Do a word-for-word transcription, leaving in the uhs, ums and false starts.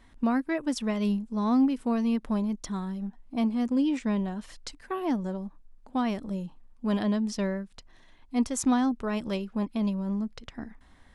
Margaret was ready long before the appointed time, and had leisure enough to cry a little, quietly, when unobserved, and to smile brightly when anyone looked at her.